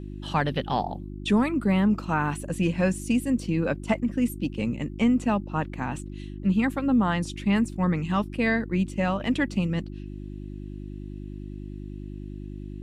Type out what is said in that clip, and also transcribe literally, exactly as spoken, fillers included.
part of it all. Join Graham Class as he hosts season two of Technically Speaking, an Intel podcast, and hear from the minds transforming healthcare, retail, entertainment,